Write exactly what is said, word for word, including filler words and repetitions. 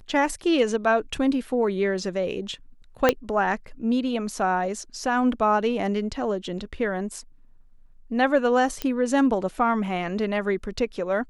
Chasky is about twenty-four years of age, quite black, medium size, sound body, and intelligent appearance. Nevertheless, he resembled a farmhand in every particular,